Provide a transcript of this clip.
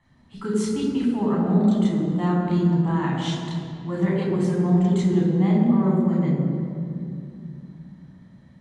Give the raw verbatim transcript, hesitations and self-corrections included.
He could speak before a multitude without being abashed, whether it was a multitude of men or of women.